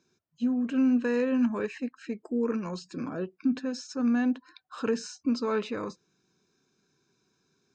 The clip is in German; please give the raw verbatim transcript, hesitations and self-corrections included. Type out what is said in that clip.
Juden wählen häufig Figuren aus dem Alten Testament, Christen solche aus